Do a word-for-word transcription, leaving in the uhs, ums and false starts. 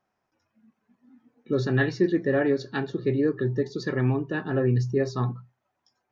Los análisis literarios han sugerido que el texto se remonta a la dinastía Song.